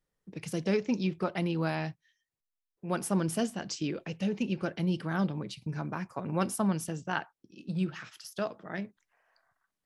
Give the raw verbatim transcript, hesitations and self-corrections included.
because I don't think you've got anywhere. Once someone says that to you, I don't think you've got any ground on which you can come back on. Once someone says that, you have to stop, right?